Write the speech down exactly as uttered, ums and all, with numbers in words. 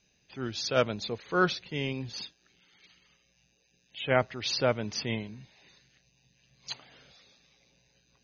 through seven. So First Kings chapter seventeen.